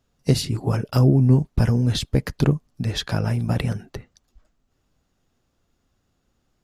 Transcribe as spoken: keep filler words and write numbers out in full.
es igual a uno para un espectro de escala invariante.